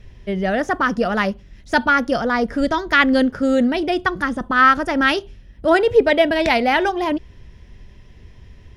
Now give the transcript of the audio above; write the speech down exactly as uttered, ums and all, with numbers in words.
เดี๋ยวแล้วสปาเกี่ยวอะไรสปาเกี่ยวอะไรคือต้องการเงินคืนไม่ได้ต้องการสปาเข้าใจไหมโอ้ยนี่ผิดประเด็นไปกันใหญ่แล้วโรงแรม